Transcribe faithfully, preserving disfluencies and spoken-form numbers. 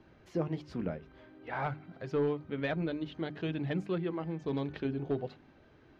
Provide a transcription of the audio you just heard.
ist ja auch nicht zu leicht. Ja, also wir werden dann nicht mehr Grill den Hensler hier machen, sondern Grill den Robert.